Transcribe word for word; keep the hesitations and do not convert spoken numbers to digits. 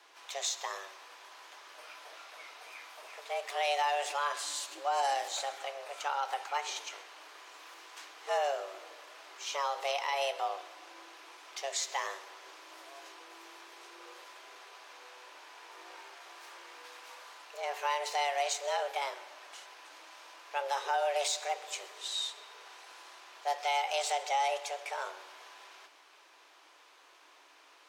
to stand. Particularly those last words of them, which are the question, who shall be able to stand? Dear friends, there is no doubt from the Holy Scriptures that there is a day to come